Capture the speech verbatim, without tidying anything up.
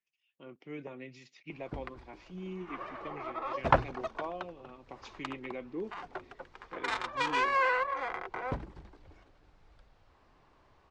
un peu dans l'industrie de la pornographie et puis comme j'ai j'ai un très beau corps, en particulier mes abdos, heu, je me dis, heu